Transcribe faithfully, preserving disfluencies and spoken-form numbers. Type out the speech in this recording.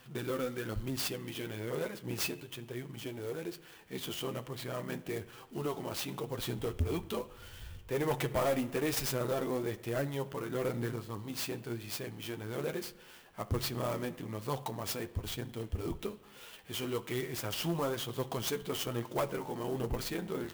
del orden de los mil cien millones de dólares, mil ciento ochenta y un millones de dólares, esos son aproximadamente uno coma cinco por ciento del producto. Tenemos que pagar intereses a lo largo de este año por el orden de los dos mil ciento dieciséis millones de dólares, aproximadamente unos dos coma seis por ciento del producto. Eso es lo que, esa suma de esos dos conceptos son el cuatro coma uno por ciento del